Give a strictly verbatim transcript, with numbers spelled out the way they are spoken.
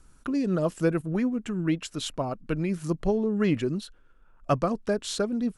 enough that if we were to reach the spot beneath the polar regions, about that seventy